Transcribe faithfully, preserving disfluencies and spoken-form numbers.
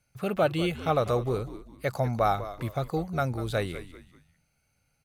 फोरबादि हालोदावबो एखम्बा बिफाखौ नांगौ जायो।